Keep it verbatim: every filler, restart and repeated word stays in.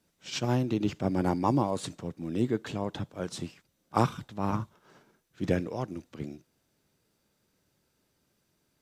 Schein, den ich bei meiner Mama aus dem Portemonnaie geklaut habe, als ich acht war, wieder in Ordnung bringen.